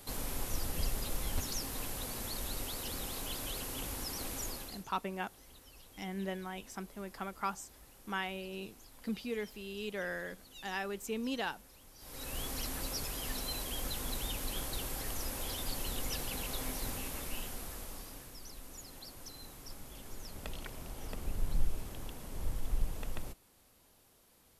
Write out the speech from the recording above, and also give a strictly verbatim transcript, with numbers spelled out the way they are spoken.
And popping up, and then like something would come across my computer feed, or I would see a meetup.